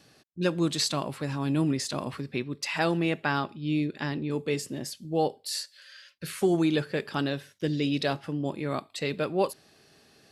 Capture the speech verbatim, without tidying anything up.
look, we'll just start off with how I normally start off with people. Tell me about you and your business. What, before we look at kind of the lead up and what you're up to, but what